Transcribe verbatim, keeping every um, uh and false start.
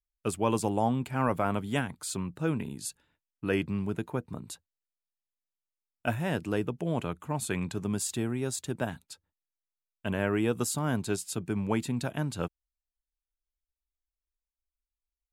as well as a long caravan of yaks and ponies, laden with equipment. Ahead lay the border crossing to the mysterious Tibet, an area the scientists had been waiting to enter